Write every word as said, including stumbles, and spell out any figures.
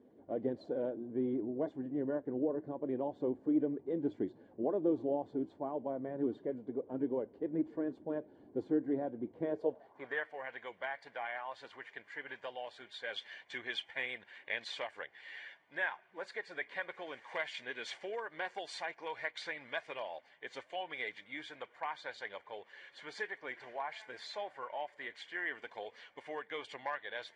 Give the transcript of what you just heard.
against uh, the West Virginia American Water Company and also Freedom Industries. One of those lawsuits filed by a man who was scheduled to go, undergo a kidney transplant. The surgery had to be canceled. He therefore had to go back to dialysis, which contributed, the lawsuit says, to his pain and suffering. Now, let's get to the chemical in question. It is four methyl cyclohexane methanol. It's a foaming agent used in the processing of coal, specifically to wash the sulfur off the exterior of the coal before it goes to market. As